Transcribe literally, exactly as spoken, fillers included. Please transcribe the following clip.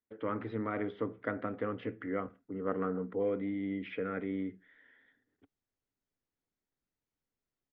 Certo, anche se magari questo cantante non c'è più, eh, quindi parlando un po' di scenari